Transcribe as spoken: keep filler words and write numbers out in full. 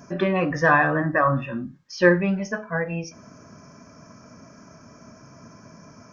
lived in exile in Belgium, serving as the party's